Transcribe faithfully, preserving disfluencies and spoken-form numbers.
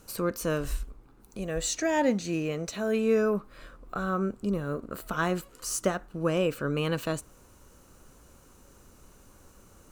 sorts of, you know, strategy and tell you, um, you know, a five-step way for manifesting